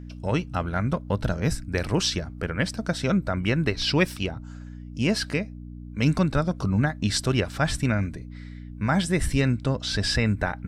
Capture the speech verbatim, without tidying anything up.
Hoy hablando otra vez de Rusia, pero en esta ocasión también de Suecia. Y es que me he encontrado con una historia fascinante. Más de ciento sesenta